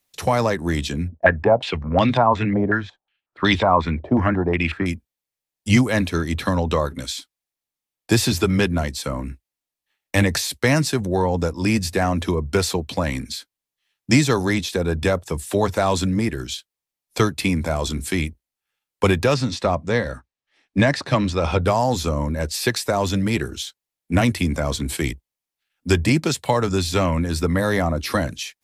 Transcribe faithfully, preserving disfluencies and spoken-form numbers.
twilight region at depths of one thousand meters, three thousand two hundred eighty feet, you enter eternal darkness. This is the midnight zone, an expansive world that leads down to abyssal plains. These are reached at a depth of four thousand meters, thirteen thousand feet. But it doesn't stop there. Next comes the Hadal zone at six thousand meters, nineteen thousand feet. The deepest part of this zone is the Mariana Trench,